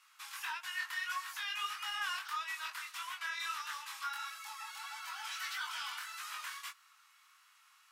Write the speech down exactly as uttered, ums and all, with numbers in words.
سبل دلم سر اومد های نتیجه نیومد